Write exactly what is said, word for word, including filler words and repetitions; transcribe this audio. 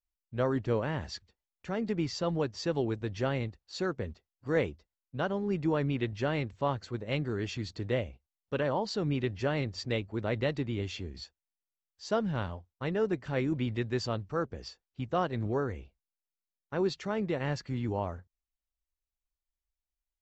Naruto asked. Trying to be somewhat civil with the giant, serpent, great. Not only do I meet a giant fox with anger issues today, but I also meet a giant snake with identity issues. Somehow, I know the Kyuubi did this on purpose, he thought in worry. I was trying to ask who you are.